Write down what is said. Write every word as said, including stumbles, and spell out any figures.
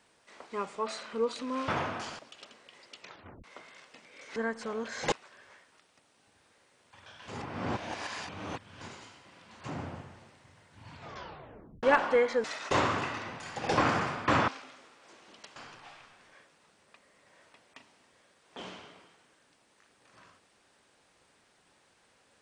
ja, vast los te maken. Draait alles. Ja, deze.